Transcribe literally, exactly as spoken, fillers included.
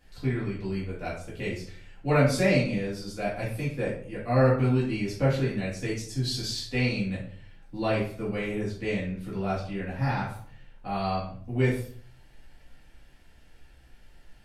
clearly believe that that's the case. What I'm saying is, is that I think that our ability, especially in the United States, to sustain life the way it has been for the last year and a half, uh, with